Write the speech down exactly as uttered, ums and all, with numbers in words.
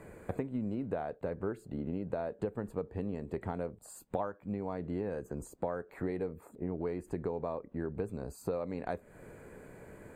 I think you need that diversity. You need that difference of opinion to kind of spark new ideas and spark creative, you know, ways to go about your business. So, I mean, I